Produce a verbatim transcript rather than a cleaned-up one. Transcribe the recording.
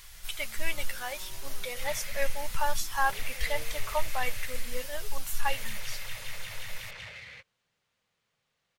Königreich und der Rest Europas haben getrennte Combine-Turniere und Finals.